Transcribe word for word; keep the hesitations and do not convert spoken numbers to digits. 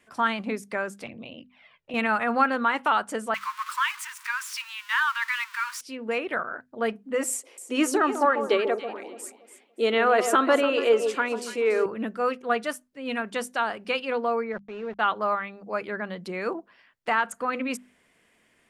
client who's ghosting me, you know, and one of my thoughts is like, well, the client is ghosting you now, they're going to ghost you later. Like this, these are important data points. You know, if somebody is trying to negotiate, like just, you know, just uh, get you to lower your fee without lowering what you're going to do, that's going to be